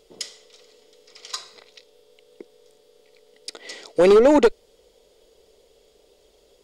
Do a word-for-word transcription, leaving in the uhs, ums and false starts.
When you load a